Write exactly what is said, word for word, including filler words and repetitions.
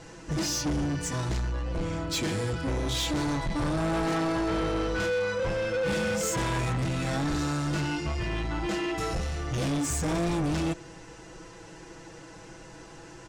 的心脏，却不说话。伊塞尼亚，伊塞尼亚。